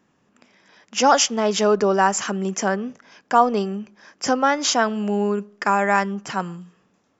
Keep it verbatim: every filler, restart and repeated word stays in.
George Nigel Douglas Hamilton Gao Ning Tharman Shanmugaratnam